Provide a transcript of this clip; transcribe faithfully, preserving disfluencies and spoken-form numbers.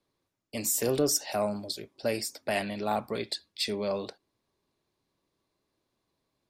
Isildur's helm was replaced by an elaborate jewelled